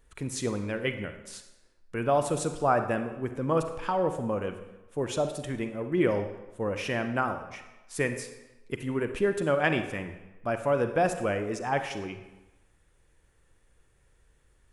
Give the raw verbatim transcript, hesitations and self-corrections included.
concealing their ignorance, but it also supplied them with the most powerful motive for substituting a real for a sham knowledge, since, if you would appear to know anything, by far the best way is actually